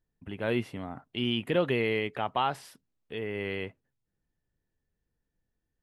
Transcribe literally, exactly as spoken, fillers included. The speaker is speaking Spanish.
complicadísima. Y creo que capaz, eh,